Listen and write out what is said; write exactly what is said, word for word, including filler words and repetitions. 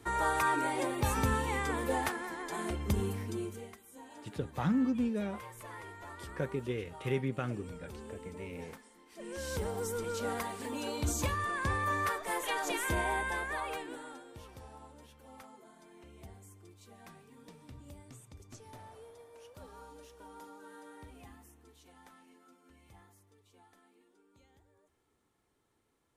実は番組がきっかけで、テレビ番組がきっかけで